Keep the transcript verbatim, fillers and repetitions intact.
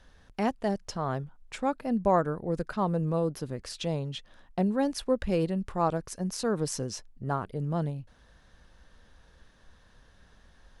At that time, truck and barter were the common modes of exchange, and rents were paid in products and services, not in money.